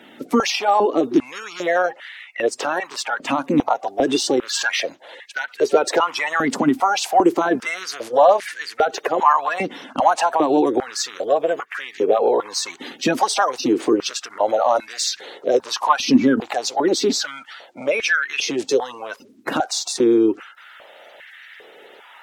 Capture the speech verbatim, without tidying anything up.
the first show of the new year, and it's time to start talking about the legislative session. It's about, it's about to come January twenty-first, forty-five days of love is about to come our way. I want to talk about what we're going to see, a little bit of a preview about what we're going to see. Jeff, let's start with you for just a moment on this uh, this question here, because we're going to see some major issues dealing with cuts to